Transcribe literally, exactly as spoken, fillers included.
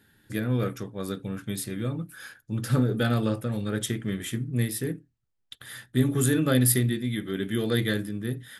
Genel olarak çok fazla konuşmayı seviyor ama bunu tabii ben Allah'tan onlara çekmemişim. Neyse. Benim kuzenim de aynı senin dediği gibi böyle bir olay geldiğinde